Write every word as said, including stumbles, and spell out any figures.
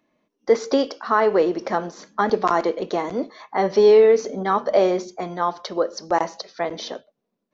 The state highway becomes undivided again and veers northeast and north towards West Friendship.